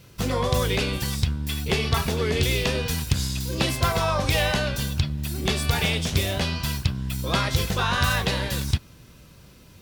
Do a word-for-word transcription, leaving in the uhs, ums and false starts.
Гнулись и поплыли вниз по Волге, вниз по речке, плачет память.